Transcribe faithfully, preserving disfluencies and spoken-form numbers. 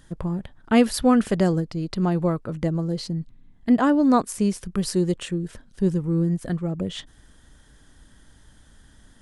Part, I have sworn fidelity to my work of demolition, and I will not cease to pursue the truth through the ruins and rubbish.